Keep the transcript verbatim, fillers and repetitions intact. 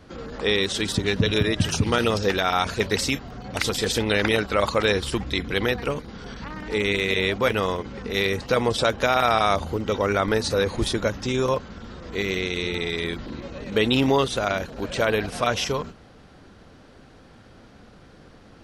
Eh, soy secretario de Derechos Humanos de la G T S I P, Asociación Gremial de Trabajadores del Subte y Premetro. Eh, bueno, eh, estamos acá junto con la Mesa de Juicio y Castigo. Eh, venimos a escuchar el fallo